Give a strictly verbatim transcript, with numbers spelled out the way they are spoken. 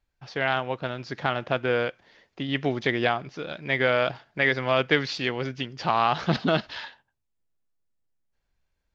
虽然我可能只看了他的第一部这个样子，那个那个什么，对不起，我是警察。